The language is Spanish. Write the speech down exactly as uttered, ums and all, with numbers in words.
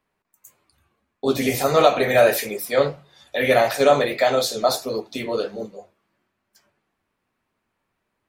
Utilizando la primera definición, el granjero americano es el más productivo del mundo.